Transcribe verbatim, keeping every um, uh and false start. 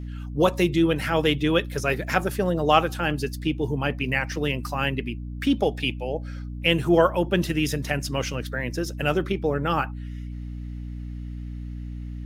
what they do and how they do it, because I have a feeling a lot of times it's people who might be naturally inclined to be people people and who are open to these intense emotional experiences, and other people are not.